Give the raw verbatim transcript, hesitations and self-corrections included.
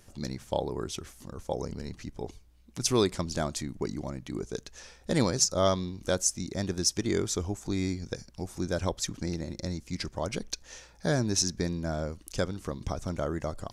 many followers or, or following many people. It really comes down to what you want to do with it. Anyways, um, that's the end of this video. So hopefully that, hopefully that helps you with any, any future project. And this has been uh, Kevin from Python Diary dot com.